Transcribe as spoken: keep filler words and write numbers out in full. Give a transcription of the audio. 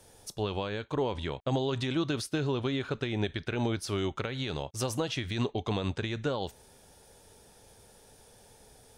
спливає кров'ю. А молоді люди встигли виїхати і не підтримують свою країну, зазначив він у коментарі Делфт.